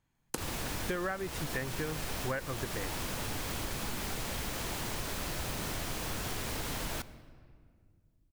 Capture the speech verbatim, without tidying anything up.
The rabbit's intentions were of the best.